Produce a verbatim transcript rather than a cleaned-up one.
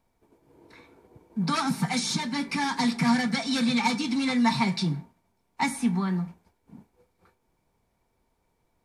ضعف الشبكة الكهربائية للعديد من المحاكم. السي بوانو.